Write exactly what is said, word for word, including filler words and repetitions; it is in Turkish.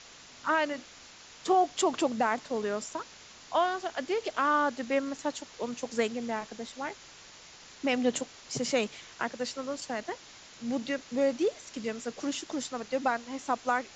hani çok çok çok dert oluyorsa. Ondan sonra diyor ki aa diyor, benim mesela çok onun çok zengin bir arkadaşı var. Benim de çok işte şey arkadaşına da söyledi. Bu diyor böyle değiliz ki diyor, mesela kuruşu kuruşuna bak diyor, ben hesaplar